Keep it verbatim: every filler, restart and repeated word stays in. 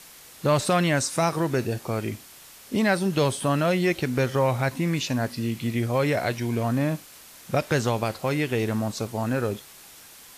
داستانی از فقر و بدهکاری. این از اون داستاناییه که به راحتی میشه نتیجه گیری های عجولانه و قضاوت های غیر منصفانه را